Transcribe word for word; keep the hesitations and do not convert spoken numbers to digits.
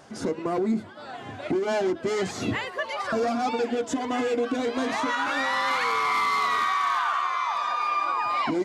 So now we we roll with this. Are y'all having a good time out here today? Make some noise.